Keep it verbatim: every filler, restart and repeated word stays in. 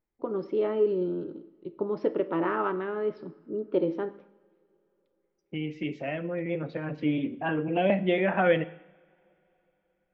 conocía el, el cómo se preparaba, nada de eso. Interesante. Y sí, sabe muy bien, o sea, si alguna vez llegas a Venezuela,